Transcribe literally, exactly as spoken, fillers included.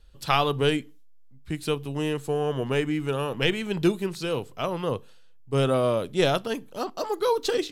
Tyler Bate picks up the win for him, or maybe even uh, maybe even Duke himself. I don't know. But, uh, yeah, I think I'm, I'm going to go with Chase